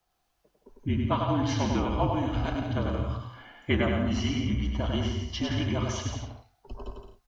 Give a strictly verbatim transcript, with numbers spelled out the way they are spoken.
Les paroles sont de Robert Hunter et la musique du guitariste Jerry Garcia.